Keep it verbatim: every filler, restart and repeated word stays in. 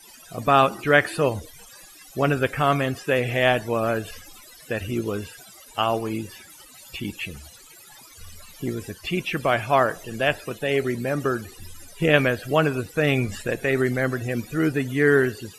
about Drexel, one of the comments they had was that he was always teaching. He was a teacher by heart, and that's what they remembered him as. One of the things that they remembered him through the years is